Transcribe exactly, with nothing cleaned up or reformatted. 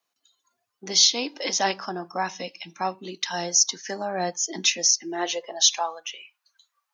The shape is iconographic and probably ties to Filaret's interest in magic and astrology.